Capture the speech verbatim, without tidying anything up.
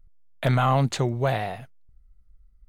Amount to wear.